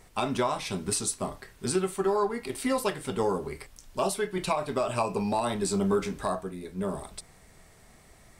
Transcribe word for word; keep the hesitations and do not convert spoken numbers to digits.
I'm Josh and this is Thunk. Is it a Fedora week? It feels like a Fedora week. Last week we talked about how the mind is an emergent property of neurons.